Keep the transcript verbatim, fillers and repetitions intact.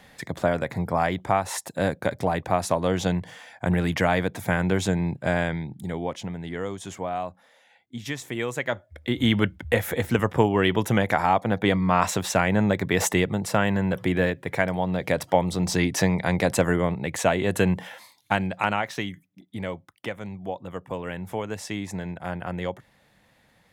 like a player that can glide past uh, glide past others and and really drive at defenders. And um, you know, watching him in the Euros as well, he just feels like a he would if if Liverpool were able to make it happen, it'd be a massive signing, like it'd be a statement signing, that'd be the the kind of one that gets bums on seats and, and gets everyone excited. And and and actually, you know, given what Liverpool are in for this season and and, and the opportunity